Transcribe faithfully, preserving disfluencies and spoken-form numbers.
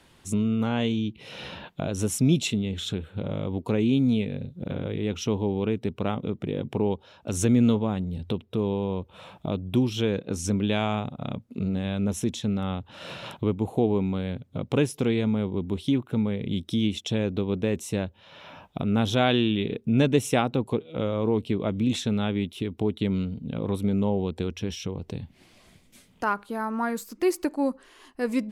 з найзасміченіших в Україні, якщо говорити про, про замінування. Тобто дуже земля насичена вибуховими пристроями, вибухівками, які ще доведеться, на жаль, не десяток років, а більше навіть потім розміновувати, очищувати. Так, я маю статистику. Від